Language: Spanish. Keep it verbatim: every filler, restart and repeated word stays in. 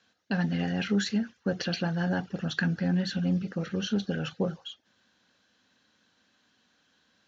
La bandera de Rusia fue trasladada por los campeones olímpicos rusos de los Juegos.